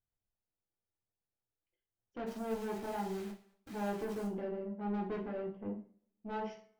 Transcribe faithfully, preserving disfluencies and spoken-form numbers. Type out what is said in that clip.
सच में वो तो आनंद बहुत ही सुंदर है, हम अभी गए थे, मस्त